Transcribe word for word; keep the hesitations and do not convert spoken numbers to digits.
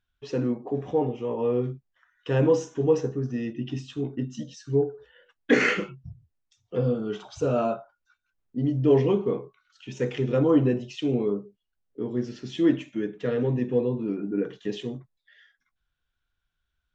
à le comprendre, genre, heu, carrément, c pour moi, ça pose des des questions éthiques souvent. Heu, je trouve ça limite dangereux, quoi, parce que ça crée vraiment une addiction, heu, aux réseaux sociaux et tu peux être carrément dépendant de de l'application.